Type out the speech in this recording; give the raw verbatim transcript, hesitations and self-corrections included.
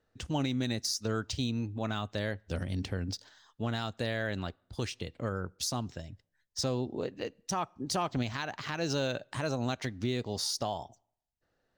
twenty minutes, their team went out there, their interns went out there and like pushed it or something. So talk talk to me. How how does a how does an electric vehicle stall?